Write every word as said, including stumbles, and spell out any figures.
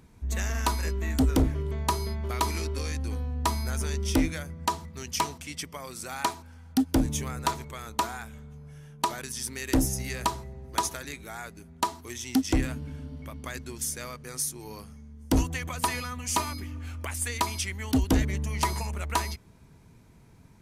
Jam é bisa. Bagulho doido. Nas antigas, não tinha um kit pra usar, não tinha uma nave pra andar. Vários desmerecia, mas tá ligado. Hoje em dia, papai do céu abençoou. Voltei, passei lá no shopping, passei vinte mil no débito de compra pra